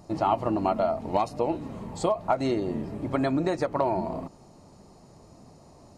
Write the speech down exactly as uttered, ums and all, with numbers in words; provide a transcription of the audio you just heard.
Offer అన్నమాట వాస్తవం. So అది ఇప్పుడు నేను ముందే చెప్పడం